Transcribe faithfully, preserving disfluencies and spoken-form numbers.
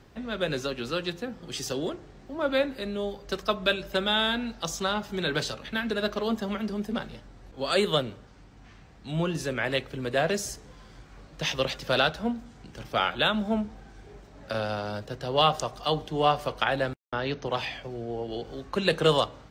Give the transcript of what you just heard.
إما بين الزوج وزوجته وش يسوون، وما بين إنه تتقبل ثمان أصناف من البشر. إحنا عندنا ذكر وأنثى، هم عندهم ثمانية. وأيضا ملزم عليك في المدارس تحضر احتفالاتهم، ترفع أعلامهم، أه تتوافق أو توافق على ما يطرح، وكلك رضا.